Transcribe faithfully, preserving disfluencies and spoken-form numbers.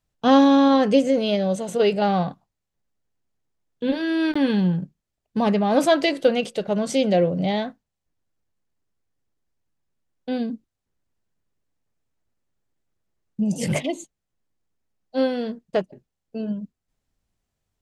ああ、ディズニーへのお誘いが。うーん。まあでも、あのさんと行くとね、きっと楽しいんだろうね。うん。難しい。うん。だって、うん。